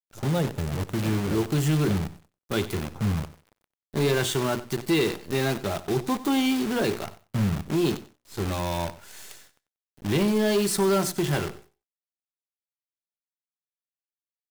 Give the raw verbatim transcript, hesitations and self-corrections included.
そんないってんのろくじゅうぐらいろくじゅうぐらいはいってんのか、うん、でやらせてもらってて、でなんか一昨日ぐらいか、うん、にその恋愛相談スペシャル